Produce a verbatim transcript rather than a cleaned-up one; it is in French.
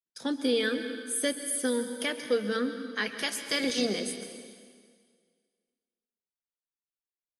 trente et un sept cent quatre-vingts à Castelginest